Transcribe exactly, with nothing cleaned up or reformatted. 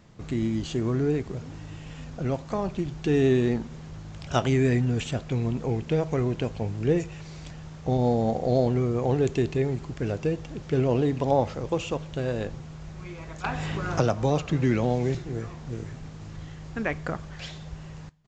qui s'évoluait, quoi. Alors quand il était arrivé à une certaine hauteur, pas la hauteur qu'on voulait, on, on, le, on le têtait, on lui coupait la tête, et puis alors les branches ressortaient oui, à, la base, à la base tout du long, oui. oui, oui. D'accord.